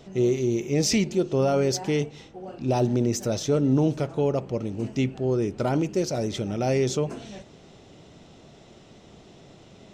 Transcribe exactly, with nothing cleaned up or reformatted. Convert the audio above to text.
eh, en sitio, toda vez que la administración nunca cobra por ningún tipo de trámites. Adicional a eso,